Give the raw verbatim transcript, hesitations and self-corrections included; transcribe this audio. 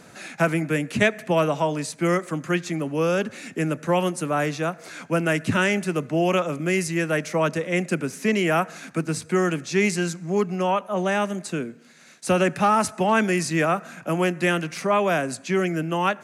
having been kept by the Holy Spirit from preaching the word in the province of Asia. When they came to the border of Mysia, they tried to enter Bithynia, but the Spirit of Jesus would not allow them to. So they passed by Mysia and went down to Troas. During the night,